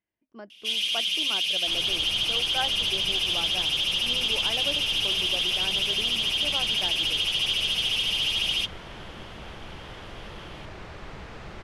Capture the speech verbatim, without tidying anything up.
ಮತ್ತು ಪಟ್ಟಿ ಮಾತ್ರವಲ್ಲದೆ ಚೌಕಾಸಿಗೆ ಹೋಗುವಾಗ ನೀವು ಅಳವಡಿಸಿಕೊಳ್ಳುವ ವಿಧಾನಗಳು ಮುಖ್ಯವಾದುದಾಗಿದೆ.